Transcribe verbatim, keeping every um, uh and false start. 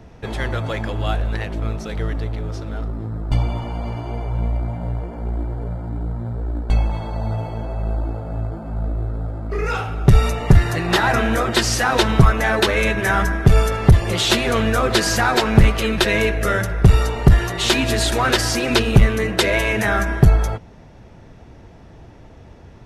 It turned up like a lot in the headphones, like a ridiculous amount. And I don't know just how I'm on that wave now, and she don't know just how I'm making paper. She just wanna see me in the day now.